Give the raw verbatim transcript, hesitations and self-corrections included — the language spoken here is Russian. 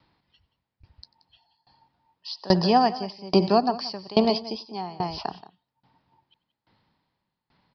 Что делать, если ребенок все время стесняется?